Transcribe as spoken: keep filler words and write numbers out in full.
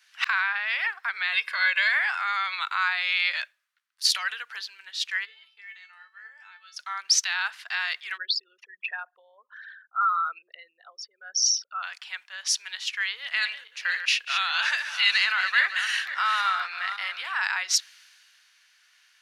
Hi, I'm Maddie Carter. Um, I started a prison ministry here in Ann Arbor. I was on staff at University Lutheran Chapel um, in L C M S uh, campus ministry and church uh, in Ann Arbor. Um, and yeah, I